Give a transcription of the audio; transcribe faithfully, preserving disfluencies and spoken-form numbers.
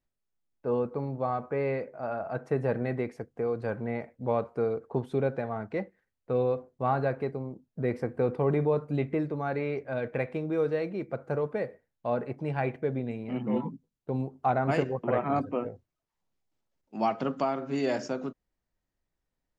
तो तुम वहाँ पे अ, अच्छे झरने देख सकते हो। झरने बहुत खूबसूरत है वहाँ के। तो वहाँ जाके तुम देख सकते हो। थोड़ी बहुत लिटिल तुम्हारी ट्रैकिंग भी हो जाएगी पत्थरों पे, और इतनी हाइट पे भी नहीं है, तो हम्म। तुम आराम से भाई वो ट्रैक कर वहां सकते पर हो। वाटर पार्क भी ऐसा कुछ